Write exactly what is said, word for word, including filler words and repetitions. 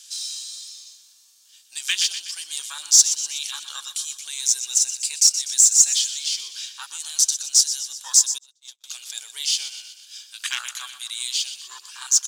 Nivision, Premier Van Simri and other key players in the Saint Kitts Nevis secession issue have been asked to consider the possibility of a confederation. A CARICOM mediation group has